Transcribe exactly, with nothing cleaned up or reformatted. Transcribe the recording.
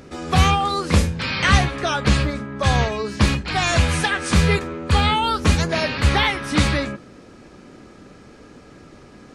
Balls! I've got big balls. They're such big balls, and they're plenty big.